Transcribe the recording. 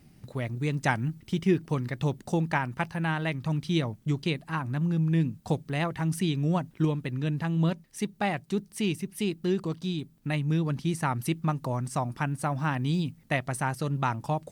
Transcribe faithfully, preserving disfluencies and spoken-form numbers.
แขวงเวียงจันทน์ที่ถูกผลกระทบโครงการพัฒนาแหล่งท่องเที่ยวอยู่เขตอ่างน้ำงึมหนึ่งครบแล้วทั้งสี่งวดรวมเป็นเงินทั้งหมด สิบแปดจุดสี่สี่ ตื้อกว่ากีบในมื้อวันที่สามสิบมังกรสองพันยี่สิบห้านี้แต่ประชาชนบางครอบ